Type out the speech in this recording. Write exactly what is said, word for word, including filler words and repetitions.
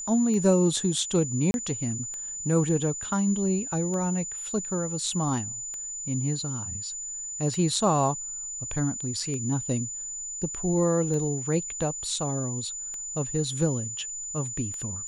Only those who stood near to him noted a kindly, ironic flicker of a smile in his eyes as he saw, apparently seeing nothing, the poor little raked-up sorrows of his village of Beethorpe.